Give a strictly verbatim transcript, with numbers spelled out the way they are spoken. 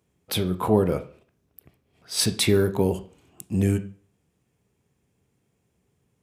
to record a satirical nude